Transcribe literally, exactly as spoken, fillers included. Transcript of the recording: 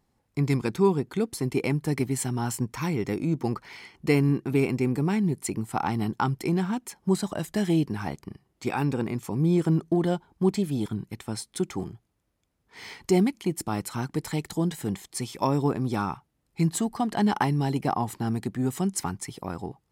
In dem Rhetorikclub sind die Ämter gewissermaßen Teil der Übung, denn wer in dem gemeinnützigen Verein ein Amt innehat, muss auch öfter Reden halten, die anderen informieren oder motivieren, etwas zu tun. Der Mitgliedsbeitrag beträgt rund fünfzig Euro im Jahr. Hinzu kommt eine einmalige Aufnahmegebühr von zwanzig Euro.